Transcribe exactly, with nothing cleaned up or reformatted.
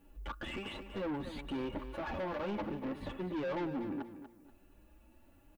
Taqcict tahuskayt d taḥuṛayt d asfel iɛumen.